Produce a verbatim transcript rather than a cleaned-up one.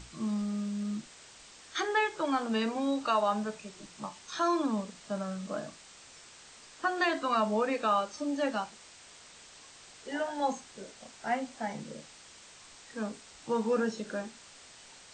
음, 한 달 동안 외모가 완벽해진 막 차은우로 변하는 거예요. 한 달 동안 머리가 천재가 돼. 일론 머스크, 아인슈타인 뭐 그럼 뭐 고르실 거예요?